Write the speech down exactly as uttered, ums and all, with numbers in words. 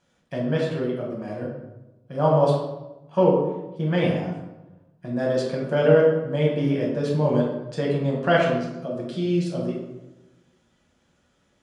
and mystery of the matter, I almost hope he may have, and that his confederate may be at this moment taking impressions of the keys of the